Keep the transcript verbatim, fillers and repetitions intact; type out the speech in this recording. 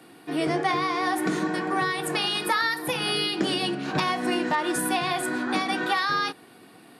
Hear the bells, the bridesmaids are singing. Everybody says that a guy